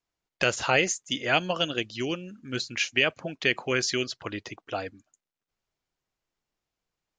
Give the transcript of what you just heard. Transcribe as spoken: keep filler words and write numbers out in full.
Das heißt, die ärmeren Regionen müssen Schwerpunkt der Kohäsionspolitik bleiben.